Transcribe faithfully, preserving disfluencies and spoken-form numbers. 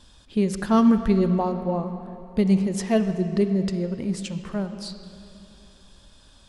He is come, repeated Magua, bending his head with the dignity of an Eastern prince.